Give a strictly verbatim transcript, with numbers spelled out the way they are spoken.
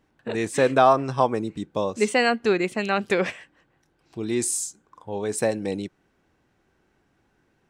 They send down how many people? They send down two. They send down two. Police always send many.